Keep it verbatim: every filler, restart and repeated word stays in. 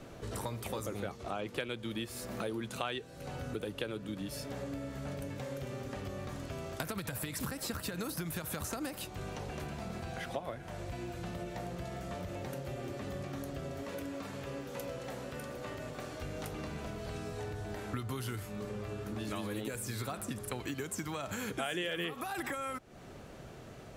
trente-trois secondes. I cannot do this. I will try, but I cannot do this. Attends, mais t'as fait exprès, Tyrkianos, de me faire faire ça, mec? Je crois, ouais. Le beau jeu. Non, mais les gars, si je rate, il, tombe, il est au-dessus de moi. Allez, allez. Balle, quand même.